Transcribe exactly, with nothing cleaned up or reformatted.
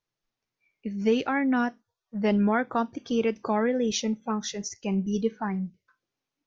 If they are not, then more complicated correlation functions can be defined.